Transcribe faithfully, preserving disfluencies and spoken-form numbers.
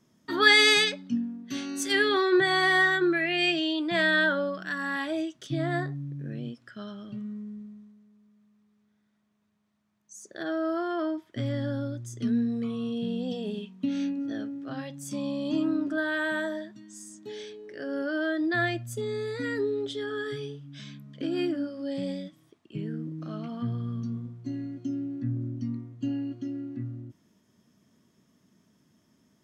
Went to memory now, I can't recall. So fill to me the parting glass. Good night and joy be with you all.